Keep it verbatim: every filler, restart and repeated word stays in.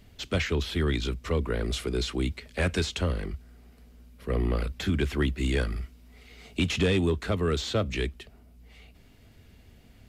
Special series of programs for this week at this time from uh, two to three p m Each day we'll cover a subject